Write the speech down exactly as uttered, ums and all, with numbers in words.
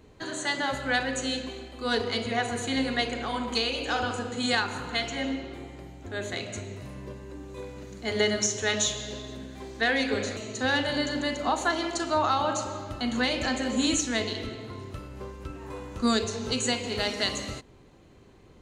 The center of gravity, good. And you have the feeling you make an own gate out of the piaffe. Pat him, perfect. And let him stretch. Very good. Turn a little bit, offer him to go out and wait until he's ready. Good, exactly like that.